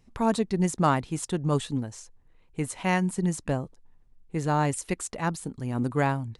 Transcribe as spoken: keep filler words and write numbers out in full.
project in his mind, he stood motionless, his hands in his belt, his eyes fixed absently on the ground.